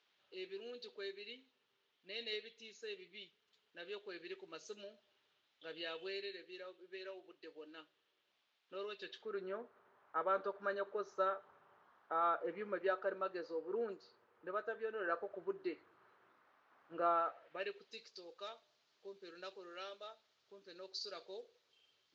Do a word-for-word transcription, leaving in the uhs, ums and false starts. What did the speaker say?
ebirungi kwebiri naye n'ebitiisa ebibi nabyo kwebiri ku masimu nga byabwerere bibeerawo obudde bwonna. N'olwekyo kikulu nnyo abantu okumanya okukozesa ebyuma bya kalimagezi obulungi ne batabyonolerako ku budde nga bali ku TikTok kumpi olunaku lulamba kumpi n'okusulako